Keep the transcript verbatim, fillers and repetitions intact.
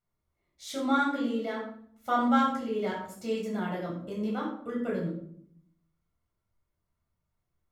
ഷുമാംഗ് Leela, Phampak Leela stage നാടകം എന്നിവ ഉൾപ്പെടുന്നു.